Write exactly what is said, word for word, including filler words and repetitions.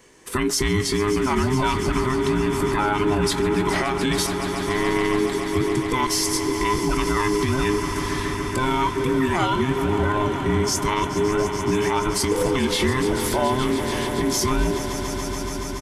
Francis is coming up and I'm doing for God, and it's going to be the hardest and with the best and I'm happy. But the reality of the world is that we have some features of fun inside.